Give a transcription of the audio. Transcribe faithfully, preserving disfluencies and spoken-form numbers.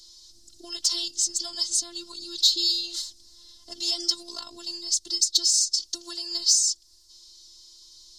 All it takes is not necessarily what you achieve at the end of all that willingness, but it's just the willingness.